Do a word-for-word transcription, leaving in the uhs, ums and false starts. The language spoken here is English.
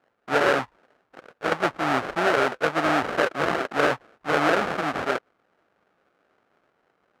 where everything is healed, everything is set right, where relationship